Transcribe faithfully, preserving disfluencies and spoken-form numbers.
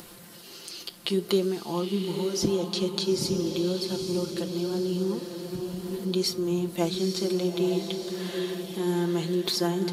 क्योंकि मैं और भी बहुत सी अच्छी अच्छी सी वीडियोस अपलोड करने वाली हूँ, जिसमें फैशन से रिलेटेड, मेहंदी डिज़ाइन